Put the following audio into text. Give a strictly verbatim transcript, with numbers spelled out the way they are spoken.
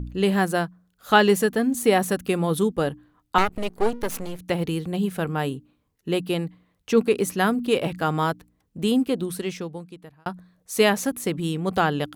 لہذا خالصتاً سیاست کے موضوع پر آپ نے کوئی تصنیف تحریر نہیں فرمائی لیکن چونکہ اسلام کے احکامات دین کے دوسرے شعبوں کی طرح سیاست سے بھی متعلق